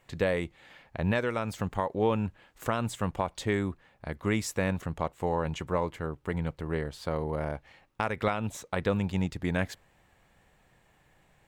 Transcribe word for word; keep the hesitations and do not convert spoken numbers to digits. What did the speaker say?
today. Uh, Netherlands from pot one, France from pot two, uh, Greece then from pot four, and Gibraltar bringing up the rear. So uh, at a glance, I don't think you need to be an expert.